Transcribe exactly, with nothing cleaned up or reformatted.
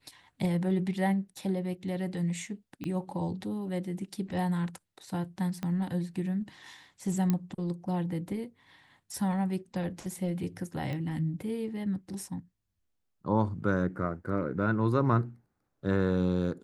Ee, böyle birden kelebeklere dönüşüp yok oldu ve dedi ki ben artık bu saatten sonra özgürüm. Size mutluluklar dedi. Sonra Victor da sevdiği kızla evlendi ve mutlu son. Oh be kanka. Ben o zaman eee,